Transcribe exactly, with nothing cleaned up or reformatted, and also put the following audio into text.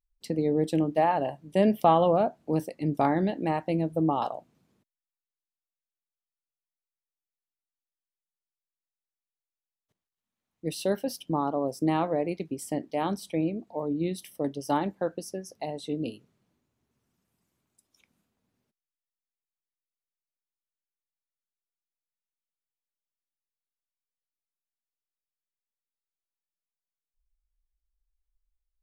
to the original data, then follow up with environment mapping of the model. Your surfaced model is now ready to be sent downstream or used for design purposes as you need.